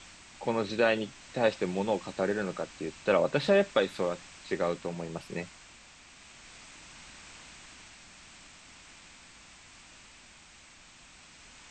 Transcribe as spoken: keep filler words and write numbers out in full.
この時代に対してものを語れるのかって言ったら、私はやっぱりそうは違うと思いますね。